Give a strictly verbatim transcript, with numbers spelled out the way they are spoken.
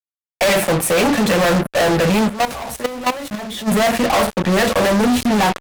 elf von zehn, könnt ihr mal in Berlin-Vlog auch sehen, glaube ich. Da habe ich schon sehr viel ausprobiert und in München lag